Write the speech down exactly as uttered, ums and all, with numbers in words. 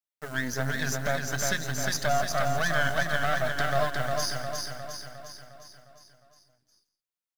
The reason is that the city missed out on later economic developments.